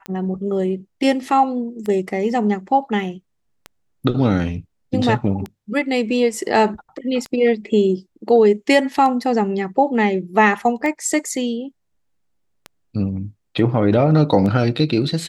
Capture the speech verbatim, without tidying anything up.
là một người tiên phong về cái dòng nhạc pop này. Đúng rồi, chính Nhưng mà xác luôn. Britney Spears, à, Britney Spears thì cô ấy tiên phong cho dòng nhạc pop này và phong cách sexy ấy. Ừ. Kiểu hồi đó nó còn hơi cái kiểu sexy